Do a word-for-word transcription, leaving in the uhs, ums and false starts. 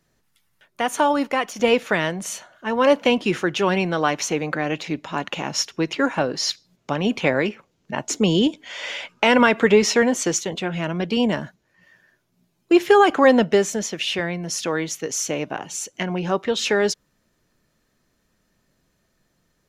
That's all we've got today, friends. I want to thank you for joining the Life-Saving Gratitude podcast with your host, Bunny Terry, that's me, and my producer and assistant, Johanna Medina. We feel like we're in the business of sharing the stories that save us, and we hope you'll share as